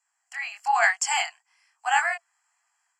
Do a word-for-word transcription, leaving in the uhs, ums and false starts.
three, four, ten, whatever.